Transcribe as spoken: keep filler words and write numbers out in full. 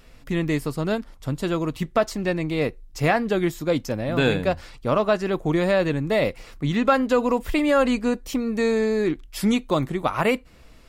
피는 데 있어서는 전체적으로 뒷받침되는 게 제한적일 수가 있잖아요. 네. 그러니까 여러 가지를 고려해야 되는데 뭐 일반적으로 프리미어리그 팀들 중위권 그리고 아래